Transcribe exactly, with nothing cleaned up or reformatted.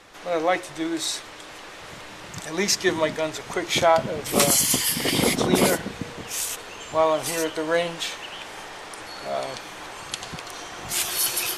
what I'd like to do is at least give my guns a quick shot of uh, cleaner while I'm here at the range. Uh,